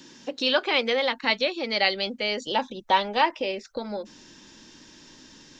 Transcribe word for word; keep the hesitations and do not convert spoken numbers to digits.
Aquí lo que venden en la calle generalmente es la fritanga, que es como